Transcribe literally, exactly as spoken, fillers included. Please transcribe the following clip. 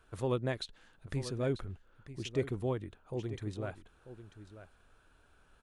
There followed next a piece of open, which Dick avoided, holding to his left.